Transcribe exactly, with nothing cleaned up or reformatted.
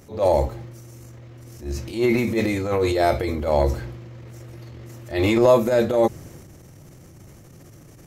dog. This itty bitty little yapping dog. And he loved that dog.